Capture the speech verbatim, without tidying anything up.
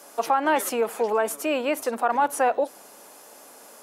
Афанасьев, у властей есть информация о